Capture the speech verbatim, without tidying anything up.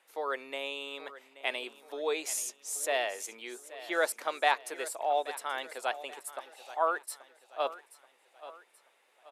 for a name and a voice says. And you hear us come back to this all the time because I think it's the heart of